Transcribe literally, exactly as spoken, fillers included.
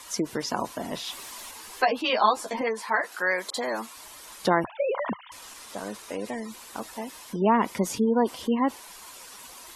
super selfish. But he also, his heart grew too. Darth Vader. Darth Vader. Okay. Yeah, because he like he had